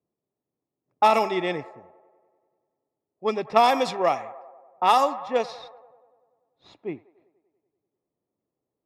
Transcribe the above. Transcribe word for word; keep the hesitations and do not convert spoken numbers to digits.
I don't need anything. When the time is right, I'll just speak.